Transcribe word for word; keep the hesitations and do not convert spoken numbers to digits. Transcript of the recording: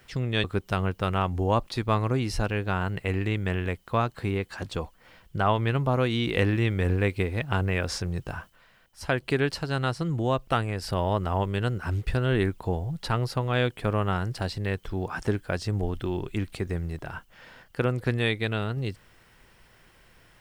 흉년 그 땅을 떠나 모압 지방으로 이사를 간 엘리멜렉과 그의 가족, 나오미는 바로 이 엘리멜렉의 아내였습니다. 살 길을 찾아 나선 모압 땅에서 나오미는 남편을 잃고 장성하여 결혼한 자신의 두 아들까지 모두 잃게 됩니다. 그런 그녀에게는